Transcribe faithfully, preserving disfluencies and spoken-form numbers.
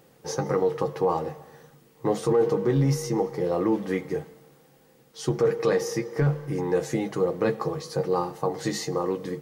è sempre molto attuale. Uno strumento bellissimo che è la Ludwig Super Classic in finitura Black Oyster, la famosissima Ludwig